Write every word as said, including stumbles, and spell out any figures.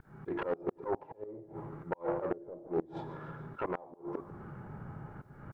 because it's okay, but other companies come out with